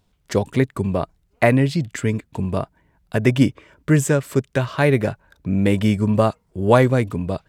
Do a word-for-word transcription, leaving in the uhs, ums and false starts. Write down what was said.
ꯆꯣꯀ꯭ꯂꯦꯠꯀꯨꯝꯕ energy ꯗ꯭ꯔꯤꯡꯛꯀꯨꯝꯕ ꯑꯗꯒꯤ preserve ꯐꯨꯗꯇ ꯍꯥꯏꯔꯒ ꯃꯦꯒꯤꯒꯨꯝꯕ ꯋꯥꯏ ꯋꯥꯏꯒꯨꯝꯕ